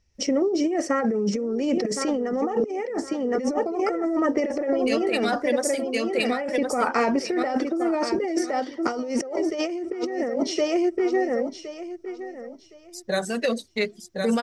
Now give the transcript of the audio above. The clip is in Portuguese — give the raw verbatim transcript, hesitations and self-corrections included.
num dia, sabe? Um dia, um litro, assim, na mamadeira, assim, na eles vão colocando uma madeira pra menina. Eu tenho uma prima assim, eu tenho uma prima assim. Ficou absurdado com um negócio desse. A Luísa odeia refrigerante, odeia refrigerante, odeia refrigerante. Graças a Deus, porque tem uma